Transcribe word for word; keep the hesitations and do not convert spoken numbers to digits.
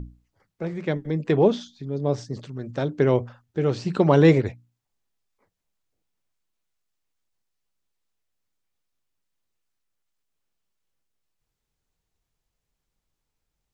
prácticamente voz, si no es más instrumental, pero, pero sí como alegre.